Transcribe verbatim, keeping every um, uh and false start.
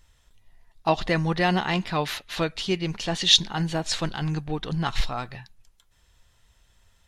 Auch der moderne Einkauf folgt hier dem klassischen Ansatz von Angebot und Nachfrage.